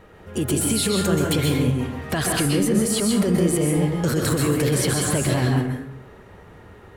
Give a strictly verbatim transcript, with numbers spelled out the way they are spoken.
Et des séjours dans les Pyrénées, parce que nos émotions nous donnent des ailes. Retrouvez Audrey sur Instagram.